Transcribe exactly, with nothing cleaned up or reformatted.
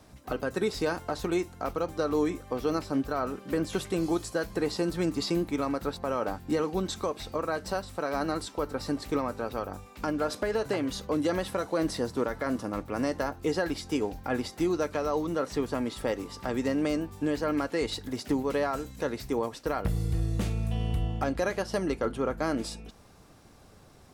El Patrícia ha assolit a prop de l'ull o zona central vents sostinguts de tres-cents vint-i-cinc quilòmetres per hora i alguns cops o ratxes fregant els quatre-cents quilòmetres hora. En l'espai de temps on hi ha més freqüències d'huracans en el planeta és a l'estiu, a l'estiu de cada un dels seus hemisferis. Evidentment, no és el mateix l'estiu boreal que l'estiu austral. Encara que sembli que els huracans